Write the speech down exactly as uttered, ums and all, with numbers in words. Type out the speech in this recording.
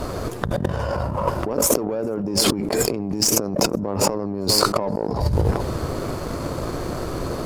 What's the weather this week in distant Bartholomew's Cobble?